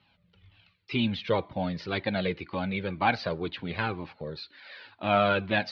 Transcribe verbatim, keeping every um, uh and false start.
teams drop points like Analético and even Barça, which we have, of course, uh, that